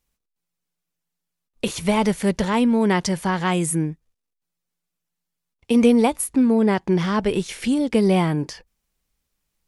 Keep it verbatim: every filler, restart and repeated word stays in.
Ich werde für drei Monate verreisen. In den letzten Monaten habe ich viel gelernt.